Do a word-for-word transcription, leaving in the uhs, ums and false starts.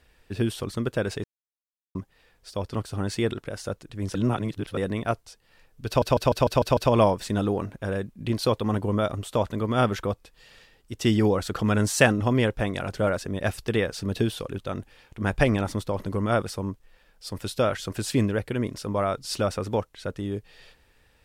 ett hushåll som betedde sig som staten också har en sedelpress, att det finns en utredning att betala, ta, ta, ta, ta, ta, tala av sina lån. Det är inte så att om, man går med, om staten går med överskott i tio år så kommer den sen ha mer pengar att röra sig med efter det som ett hushåll, utan de här pengarna som staten går med över som, som förstörs, som försvinner ur ekonomin, som bara slösas bort. Så att det är ju